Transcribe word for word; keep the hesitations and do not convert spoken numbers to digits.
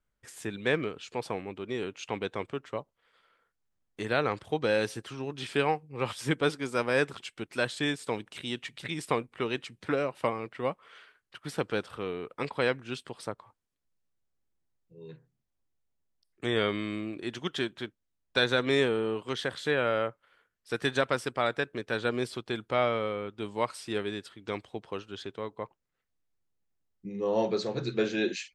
C'est le même, je pense à un moment donné, euh, tu t'embêtes un peu, tu vois. Et là, l'impro, bah, c'est toujours différent. Genre, tu sais pas ce que ça va être, tu peux te lâcher, si t'as envie de crier, tu cries, si t'as envie de pleurer, tu pleures, enfin, tu vois. Du coup, ça peut être euh, incroyable juste pour ça, quoi. Mm. Et, euh, et du coup, tu tu- t'as jamais euh, recherché, euh, ça t'est déjà passé par la tête, mais t'as jamais sauté le pas euh, de voir s'il y avait des trucs d'impro proches de chez toi, ou quoi. Non, parce qu'en fait, bah, j'ai